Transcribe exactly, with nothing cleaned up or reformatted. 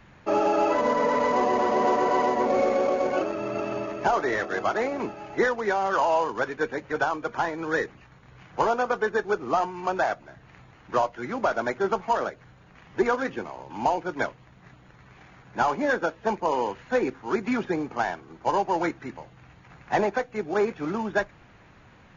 Howdy, everybody. Here we are, all ready to take you down to Pine Ridge for another visit with Lum and Abner, brought to you by the makers of Horlicks, the original malted milk. Now, here's a simple, safe, reducing plan for overweight people. An effective way to lose extra